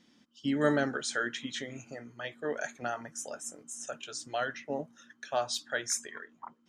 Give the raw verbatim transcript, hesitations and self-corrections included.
He remembers her teaching him microeconomics lessons such as marginal cost price theory.